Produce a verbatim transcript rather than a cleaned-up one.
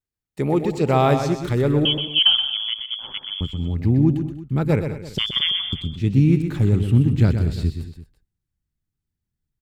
تِمو دِژ راے زِ خیال اوس موجوٗد مگر جدید خیال سُند جد ٲسِتھ۔